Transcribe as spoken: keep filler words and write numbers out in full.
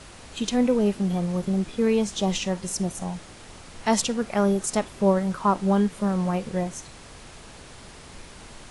She turned away from him with an imperious gesture of dismissal. Esterbrook Elliott stepped forward and caught one firm white wrist.